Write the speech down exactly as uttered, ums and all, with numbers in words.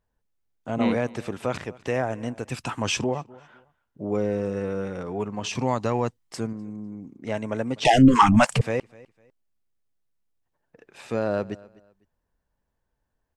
انا امم. وقعت في الفخ بتاع ان انت تفتح مشروع و... والمشروع دوت م، يعني ما لمتش عنه معلومات كفايه. فبت...